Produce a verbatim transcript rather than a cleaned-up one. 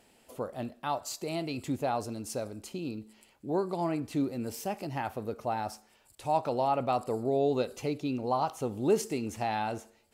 For an outstanding two thousand seventeen, we're going to, in the second half of the class, talk a lot about the role that taking lots of listings has